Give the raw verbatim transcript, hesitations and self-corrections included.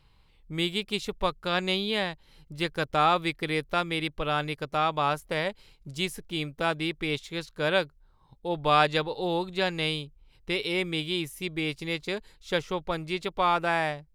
मिगी किश पक्का नेईं ऐ जे कताब विक्रेता मेरी परानी कताबा आस्तै जिस कीमता दी पेशकश करग, ओह् बाजब होग जां नेईं ते एह् मिगी इस्सी बेचने च शशोपंजै च पा दा ऐ।